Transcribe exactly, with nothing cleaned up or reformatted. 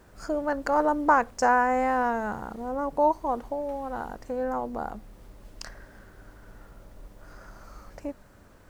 คือมันก็ลำบากใจอ่ะแล้วเราก็ขอโทษอ่ะที่เราแบบที่